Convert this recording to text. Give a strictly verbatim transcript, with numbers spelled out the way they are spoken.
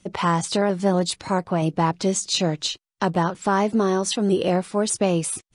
the pastor of Village Parkway Baptist Church, about five miles from the Air Force Base,